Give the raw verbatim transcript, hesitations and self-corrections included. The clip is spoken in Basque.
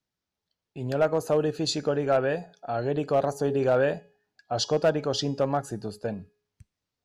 Inolako zauri fisikorik gabe, ageriko arrazoirik gabe, askotariko sintomak zituzten.